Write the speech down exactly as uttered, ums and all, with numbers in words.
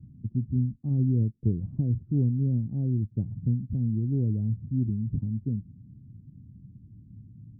至今二月癸亥朔念二日甲申，葬于洛阳西陵禅涧。